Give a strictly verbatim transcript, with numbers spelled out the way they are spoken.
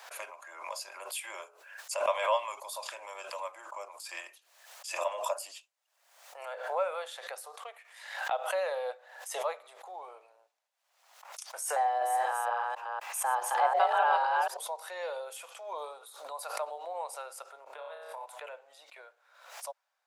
fait. Donc euh, moi, c'est là-dessus, euh, ça me permet vraiment de me concentrer, de me mettre dans ma bulle, quoi. Donc c'est, c'est vraiment pratique. Ouais, ouais, ouais, chacun son truc. Après, euh, c'est vrai que du coup, euh, ça, ça, ça, ça aide pas mal à se concentrer, euh, surtout euh, dans certains moments, ça, ça peut nous permettre, enfin, en tout cas la musique, euh,